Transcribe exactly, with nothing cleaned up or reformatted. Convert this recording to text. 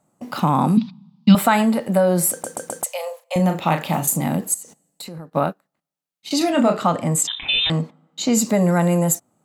calm. You'll find those in, in the podcast notes to her book. She's written a book called Instant, and she's been running this